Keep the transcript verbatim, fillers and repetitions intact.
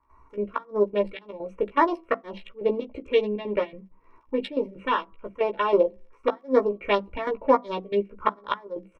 In common with most animals, the cat is furnished with a nictitating membrane, which is, in fact, a third eyelid, sliding over the transparent cornea beneath the common eyelids.